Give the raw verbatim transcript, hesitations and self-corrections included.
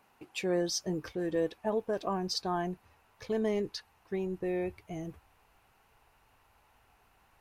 Lecturers included Albert Einstein, Clement Greenberg and